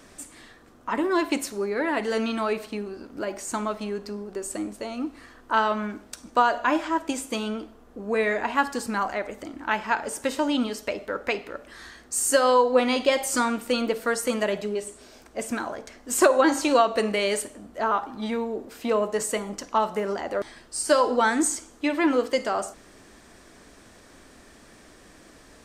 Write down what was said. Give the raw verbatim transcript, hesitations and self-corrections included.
I don't know if it's weird. Let me know if you, like some of you do the same thing. Um, but I have this thing where I have to smell everything. I have, especially newspaper, paper. So when I get something, the first thing that I do is smell it. So once you open this, uh, you feel the scent of the leather. So once you remove the dust,